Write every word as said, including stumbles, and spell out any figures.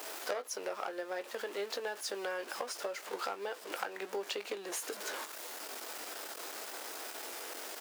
Dort sind auch alle weiteren internationalen Austauschprogramme und Angebote gelistet.